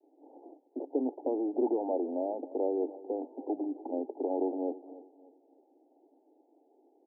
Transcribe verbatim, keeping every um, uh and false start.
Chcemy stworzyć drugą marinę, która jest w części publicznej, którą również